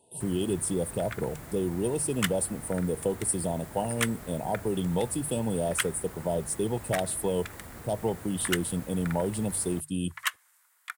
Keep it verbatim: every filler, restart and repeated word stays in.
created C F Capital, a real estate investment firm that focuses on acquiring and operating multifamily assets that provide stable cash flow, capital appreciation, and a margin of safety